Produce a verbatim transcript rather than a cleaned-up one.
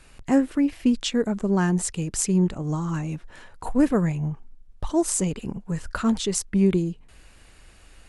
Every feature of the landscape seemed alive, quivering, pulsating with conscious beauty.